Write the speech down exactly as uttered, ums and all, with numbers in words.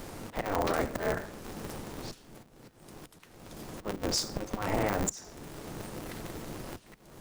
panel right there. Like this with my hands.